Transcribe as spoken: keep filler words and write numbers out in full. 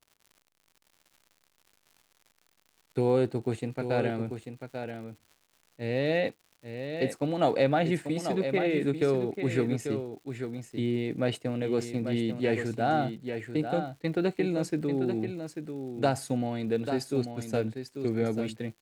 Tô, eu tô curtindo pra caramba. Tô curtindo pra caramba. É, é, é descomunal. É mais difícil do que, é mais difícil do que, o, do que o jogo em si. O, o jogo em si. E, mas tem um negocinho e, de, um de, ajudar. de, de ajudar. Tem, to, tem todo aquele tem lance do, todo aquele lance do da summon ainda. Não sei se tu, tu sabe. Não sei se tu, tu viu algum stream.